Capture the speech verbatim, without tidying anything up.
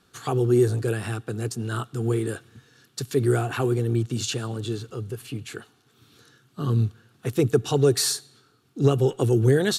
probably isn't going to happen. That's not the way to, to figure out how we're going to meet these challenges of the future. Um, I think the public's level of awareness